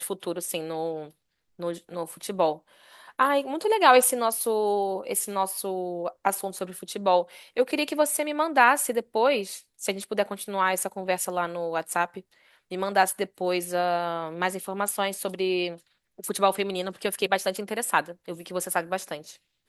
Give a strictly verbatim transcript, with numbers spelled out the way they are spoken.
futuro, assim, no, no, no futebol. Ai, muito legal esse nosso, esse nosso assunto sobre futebol. Eu queria que você me mandasse depois, se a gente puder continuar essa conversa lá no WhatsApp, me mandasse depois ah, mais informações sobre o futebol feminino, porque eu fiquei bastante interessada. Eu vi que você sabe bastante.